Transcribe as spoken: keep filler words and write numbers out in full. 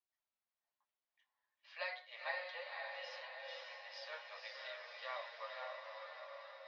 Flag et McCain décident de régler le cas au volant.